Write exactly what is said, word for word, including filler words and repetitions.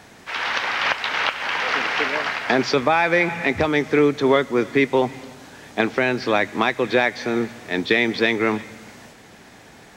And surviving and coming through to work with people and friends like Michael Jackson and James Ingram